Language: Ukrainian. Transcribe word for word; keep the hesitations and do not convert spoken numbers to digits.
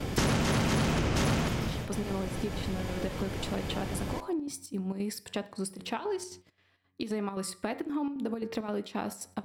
Познайомилася з дівчиною, до якої почала відчувати закоханість, і ми спочатку зустрічались і займалися петингом доволі тривалий час, а